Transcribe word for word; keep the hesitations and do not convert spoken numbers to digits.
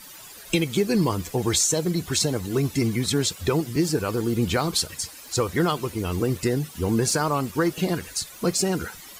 In a given month, over seventy percent of LinkedIn users don't visit other leading job sites. So if you're not looking on LinkedIn, you'll miss out on great candidates like Sandra.